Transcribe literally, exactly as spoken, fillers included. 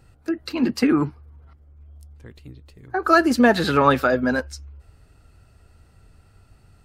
Thirteen to two. Thirteen to two. I'm glad these matches are only five minutes.